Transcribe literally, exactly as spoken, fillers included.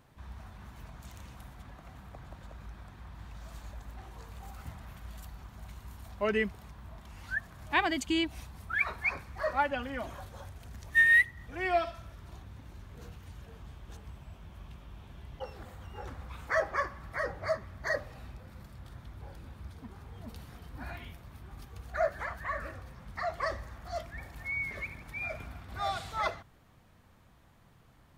Odi. Ajmo, dečki. Ajde, Lio. Lio.